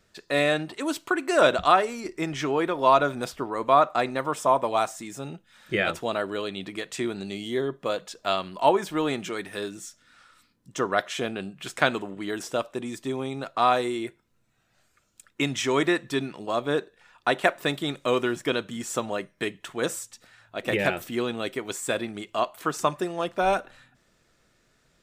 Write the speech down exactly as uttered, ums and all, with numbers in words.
and it was pretty good. I enjoyed a lot of Mister Robot. I never saw the last season. Yeah. That's one I really need to get to in the new year, but um, always really enjoyed his direction and just kind of the weird stuff that he's doing. I enjoyed it, didn't love it. I kept thinking, oh, there's going to be some like big twist. Like I yeah. kept feeling like it was setting me up for something like that.